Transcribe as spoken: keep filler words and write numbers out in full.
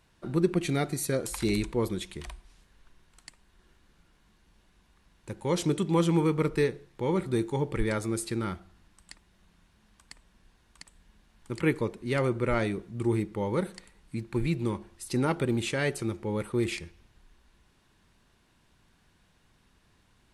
буде починатися з цієї позначки. Також ми тут можемо вибрати поверх, до якого прив'язана стіна. Наприклад, я вибираю другий поверх, відповідно, стіна переміщається на поверх вище.